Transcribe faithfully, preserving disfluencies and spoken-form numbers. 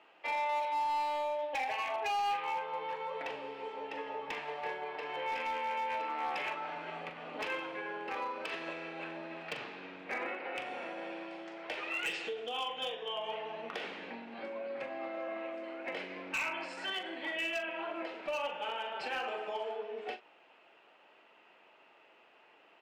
All day long I was sitting here by my telephone.